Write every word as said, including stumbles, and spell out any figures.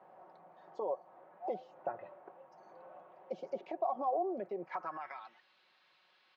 So, ich danke. Ich, ich kippe auch mal um mit dem Katamaran.